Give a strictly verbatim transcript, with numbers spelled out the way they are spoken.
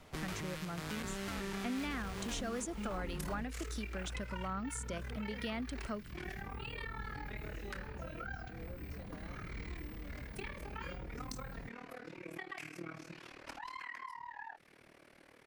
country of monkeys. And now, to show his authority, one of the keepers took a long stick and began to poke.